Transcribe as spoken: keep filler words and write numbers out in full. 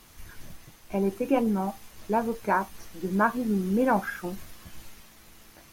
Elle est également l'avocate de Maryline Mélenchon.